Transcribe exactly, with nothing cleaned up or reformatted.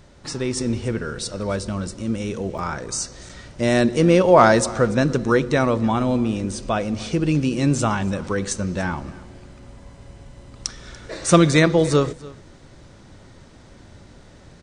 Oxidase inhibitors, otherwise known as M A O Is. And M A O Is prevent the breakdown of monoamines by inhibiting the enzyme that breaks them down. Some examples of